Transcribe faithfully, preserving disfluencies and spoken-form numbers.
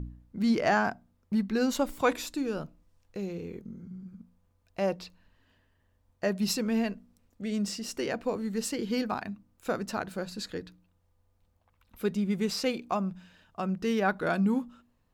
vi er, vi er blevet så frygtstyret, øh, at, at vi simpelthen vi insisterer på, at vi vil se hele vejen, før vi tager det første skridt. Fordi vi vil se, om, om det, jeg gør nu,